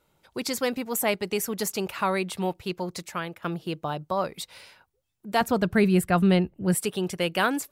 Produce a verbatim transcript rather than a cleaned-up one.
Which is when people say, but this will just encourage more people to try and come here by boat. That's what the previous government was sticking to their guns